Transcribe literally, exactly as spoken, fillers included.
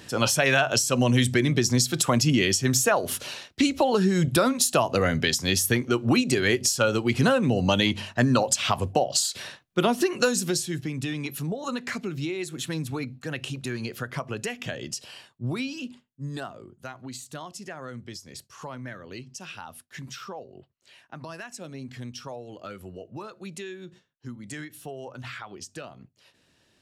And I say that as someone who's been in business for twenty years himself. People who don't start their own business think that we do it so that we can earn more money and not have a boss. But I think those of us who've been doing it for more than a couple of years, which means we're going to keep doing it for a couple of decades, we know that we started our own business primarily to have control. And by that I mean control over what work we do, who we do it for, and how it's done.